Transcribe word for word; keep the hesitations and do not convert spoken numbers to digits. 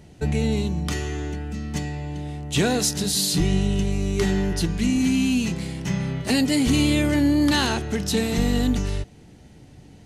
again, just to see and to be, and to hear and not pretend.